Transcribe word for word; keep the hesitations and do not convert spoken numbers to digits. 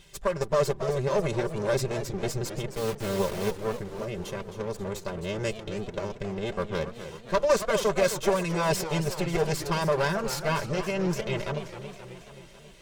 It's part of the buzz of Blue Hill. We hear from residents and business people who live, work, and play in Chapel Hill's most dynamic and developing neighborhood. A couple of special guests joining us in the studio this time around, Scott Higgins and Emily